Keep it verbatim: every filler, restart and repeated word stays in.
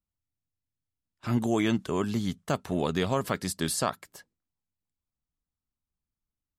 Han går ju inte att lita på, det har faktiskt du sagt.